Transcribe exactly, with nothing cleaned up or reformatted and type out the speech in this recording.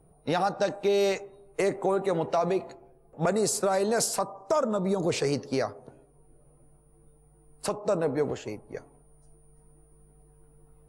यहाँ तक कि एक कौल के मुताबिक बनी इसराइल ने सत्तर नबियों को शहीद किया, सत्तर नबियों को शहीद किया।